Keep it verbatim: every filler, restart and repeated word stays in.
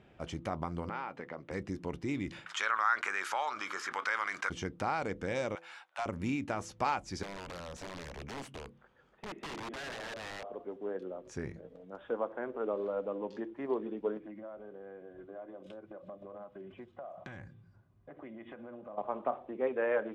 a città abbandonate, campetti sportivi. C'erano anche dei fondi che si potevano intercettare per dar vita a spazi, se non, se non è giusto? Sì, sì, l'idea era proprio quella. Sì. Eh, nasceva sempre dal, dall'obiettivo di riqualificare le, le aree alberghe abbandonate in città. Eh. E quindi ci è venuta la fantastica idea di